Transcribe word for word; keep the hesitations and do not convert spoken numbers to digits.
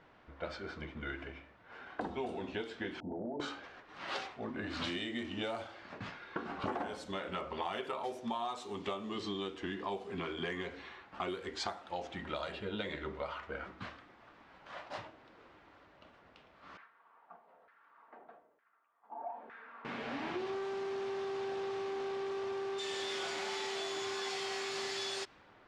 Das ist nicht nötig. So, und jetzt geht's los und ich säge hier erstmal in der Breite auf Maß und dann müssen sie natürlich auch in der Länge alle exakt auf die gleiche Länge gebracht werden.